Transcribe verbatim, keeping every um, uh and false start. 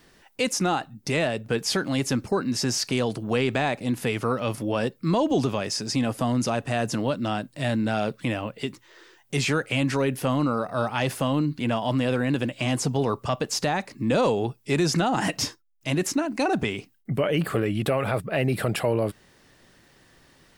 It's not dead, but certainly its importance is scaled way back in favor of what mobile devices, you know, phones, iPads, and whatnot. And, uh, you know, it is your Android phone or, or iPhone, you know, on the other end of an Ansible or Puppet stack? No, it is not. And it's not gonna be. But equally, you don't have any control of